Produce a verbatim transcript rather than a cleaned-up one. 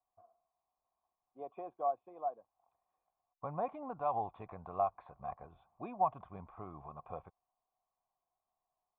Yeah, cheers, guys. See you later. When making the double chicken deluxe at Macca's, we wanted to improve on the perfect